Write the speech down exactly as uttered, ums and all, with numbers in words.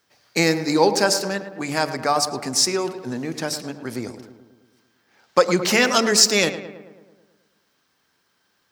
In the Old Testament, we have the gospel concealed, in the New Testament, revealed. But you can't understand